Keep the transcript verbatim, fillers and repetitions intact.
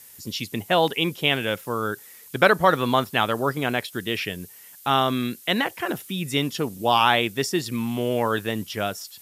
And she's been held in Canada for the better part of a month now. They're working on extradition. Um, and that kind of feeds into why this is more than just